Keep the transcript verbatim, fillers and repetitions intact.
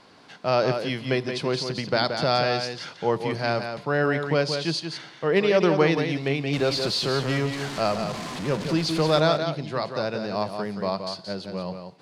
Uh, if you've made the choice to be baptized, or if you have prayer requests, just or any other way that you may need us to serve you, um, you know, please fill that out. You can drop that in the offering box as well.